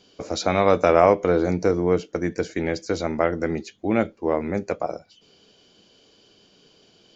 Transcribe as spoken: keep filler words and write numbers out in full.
La façana lateral presenta dues petites finestres amb arc de mig punt actualment tapades.